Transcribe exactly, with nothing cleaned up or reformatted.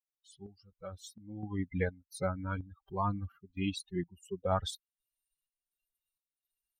служат основой для национальных планов и действий государств.